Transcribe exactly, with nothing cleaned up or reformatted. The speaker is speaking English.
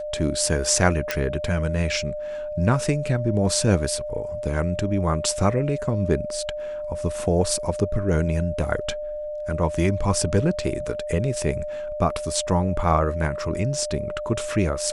to so salutary a determination, nothing can be more serviceable than to be once thoroughly convinced of the force of the Pyrrhonian doubt, and of the impossibility that anything but the strong power of natural instinct could free us